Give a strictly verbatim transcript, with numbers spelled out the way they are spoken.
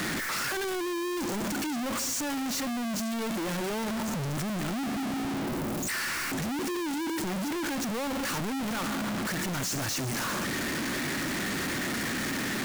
하나님이 어떻게 역사하셨는지에 대하여 모르면 너희들이 이 도구를 가지고 답을 해라, 그렇게 말씀하십니다.